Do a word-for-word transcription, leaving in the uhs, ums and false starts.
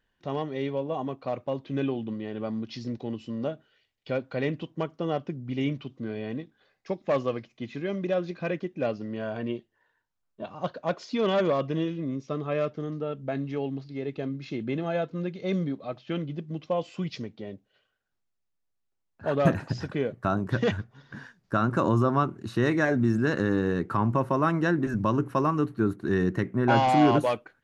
Tamam eyvallah ama karpal tünel oldum yani ben bu çizim konusunda. Ka- kalem tutmaktan artık bileğim tutmuyor yani. Çok fazla vakit geçiriyorum. Birazcık hareket lazım ya. Hani ya ak- aksiyon abi, adrenalin insan hayatının da bence olması gereken bir şey. Benim hayatımdaki en büyük aksiyon gidip mutfağa su içmek yani. O da artık sıkıyor. Kanka. Kanka o zaman şeye gel bizle, e, kampa falan gel. Biz balık falan da tutuyoruz. E, tekneyle Aa açılıyoruz. bak.